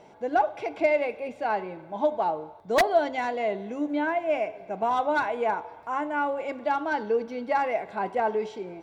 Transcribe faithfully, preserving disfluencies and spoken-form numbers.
The low kekere kesari, Mohobao, Dodo Nyale, Lumiae, the Baba, Ana, Imdama, Lujinjare, Kajalushi,